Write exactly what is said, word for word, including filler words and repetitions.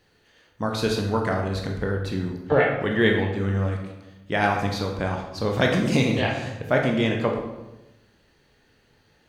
Mark Sisson workout is compared to Correct. What you're able to do, and you're like, yeah, I don't think so, pal. So if I can gain, yeah. if I can gain a couple,